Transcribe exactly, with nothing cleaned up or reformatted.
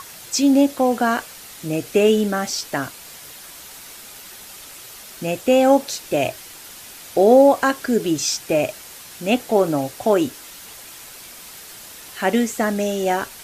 子猫が寝ていました。寝て起きて、大あくびして猫の恋。春雨や